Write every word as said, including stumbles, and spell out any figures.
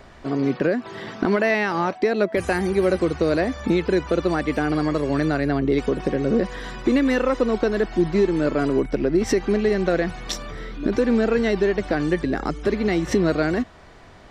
Metre നമ്മുടെ R T ആറിലൊക്കെ tank ഇവിടെ കൊടുത്ത പോലെ മീറ്റർ ഇപ്പുറത്ത് മാറ്റിയിട്ടാണ് നമ്മുടെ റോണിൽ നിന്ന് അറിയുന്ന വണ്ടിയിൽ കൊടുത്തിട്ടുള്ളത്. പിന്നെ മിററൊക്കെ നോക്കുക, പുതിയൊരു മിററാണ് കൊടുത്തിട്ടുള്ളത്. ഈ സെഗ്മെൻറ്റിൽ എന്താ പറയുക, ഇങ്ങനത്തെ ഒരു മിറർ ഞാൻ ഇതുവരെയായിട്ട് കണ്ടിട്ടില്ല. അത്രയ്ക്ക് നൈസ് മിററാണ്.